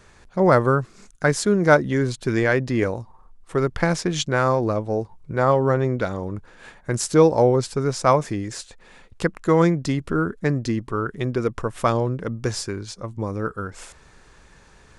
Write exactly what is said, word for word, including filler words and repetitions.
However, I soon got used to the ideal, for the passage now level, now running down, and still always to the southeast, kept going deeper and deeper into the profound abysses of Mother Earth.